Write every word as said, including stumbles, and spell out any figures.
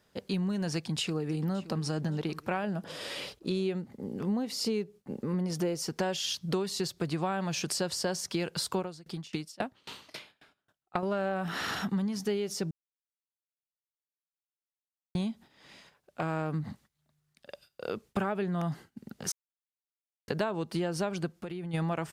І ми не закінчили війну там за один рік, правильно? І ми всі, мені здається, теж досі сподіваємося, що це все скоро закінчиться. Але мені здається, ні, правильно, да, от я завжди порівнюю марафон